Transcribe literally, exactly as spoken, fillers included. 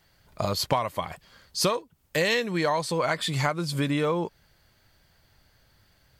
uh, Spotify. So, and we also actually have this video